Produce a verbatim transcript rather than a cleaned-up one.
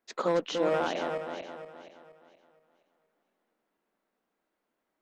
It's called Jiraiya.